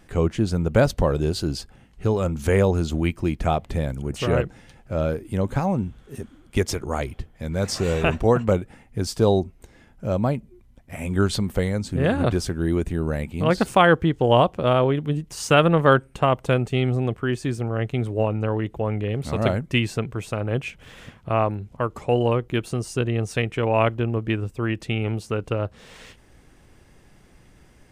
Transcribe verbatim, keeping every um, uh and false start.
coaches. And the best part of this is he'll unveil his weekly top ten, which, right. uh, uh, you know, Colin gets it right. And that's uh, important, but it still uh, might anger some fans who, yeah. who disagree with your rankings. I like to fire people up. Uh, we, we seven of our top ten teams in the preseason rankings won their week one games, so All that's right. a decent percentage. Um, Arcola, Gibson City, and Saint Joe Ogden would be the three teams that uh,